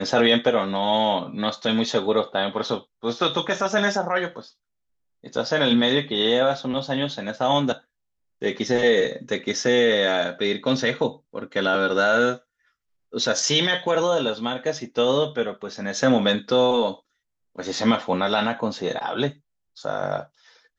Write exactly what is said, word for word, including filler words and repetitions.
pensar bien, pero no, no estoy muy seguro también. Por eso, pues tú, tú que estás en ese rollo, pues estás en el medio y que ya llevas unos años en esa onda. Te quise, te quise ah, pedir consejo, porque la verdad, o sea, sí me acuerdo de las marcas y todo, pero pues en ese momento, pues sí se me fue una lana considerable. O sea,